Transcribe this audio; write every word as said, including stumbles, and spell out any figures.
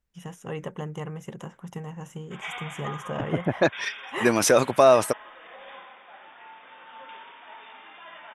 Quizás ahorita plantearme ciertas cuestiones así existenciales todavía. Demasiado ocupada, bastante.